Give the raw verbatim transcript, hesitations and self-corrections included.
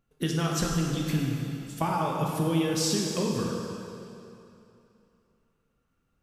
is not something you can file a FOIA suit over.